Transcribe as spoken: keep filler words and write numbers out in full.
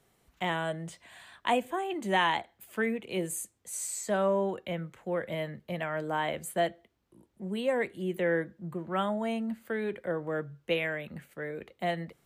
And I find that fruit is so important in our lives that we are either growing fruit or we're bearing fruit. And